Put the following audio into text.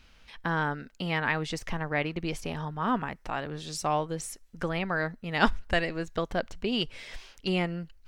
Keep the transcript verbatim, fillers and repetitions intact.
Um, and I was just kind of ready to be a stay-at-home mom. I thought it was just all this glamour, you know, that it was built up to be. And